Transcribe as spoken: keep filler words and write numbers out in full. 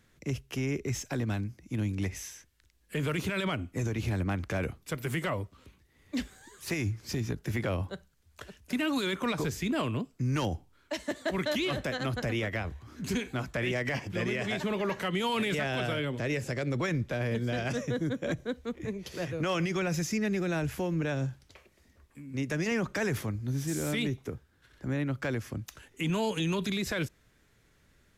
es que es alemán y no inglés. ¿Es de origen alemán? Es de origen alemán, claro. ¿Certificado? Sí, sí, certificado. ¿Tiene algo que ver con la asesina o no? No. ¿Por qué? No, está, no estaría acá. No estaría acá. Estaría, lo uno con los camiones, estaría, esas cosas, digamos. Estaría sacando cuentas en la... Claro. No, ni con la asesina, ni con la alfombra. Ni, también hay unos calefón, no sé si lo sí. han visto. También hay unos calefón. Y no, y no utiliza el...